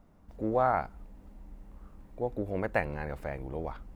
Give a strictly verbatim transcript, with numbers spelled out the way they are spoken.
กูว่ากูว่ากูคงไม่แต่งงานกับแฟนกูแล้วว่ะ